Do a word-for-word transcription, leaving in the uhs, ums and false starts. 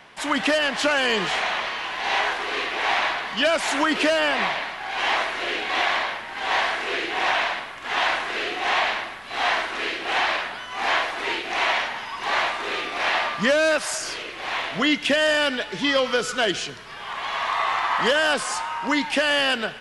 We can change. Yes, we can. Yes, we can heal this nation. Yes, we can